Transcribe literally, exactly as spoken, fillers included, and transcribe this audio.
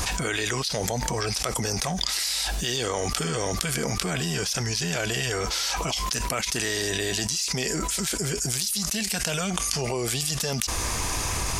Euh, les lots sont en vente pour je ne sais pas combien de temps. Et euh, on peut on peut on peut aller euh, s'amuser à aller euh, alors peut-être pas acheter les, les, les disques mais euh, visiter le catalogue pour euh, visiter un petit